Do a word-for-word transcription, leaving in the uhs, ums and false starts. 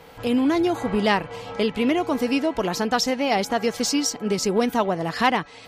En un año jubilar, el primero concedido por la Santa Sede a esta diócesis de Sigüenza-Guadalajara.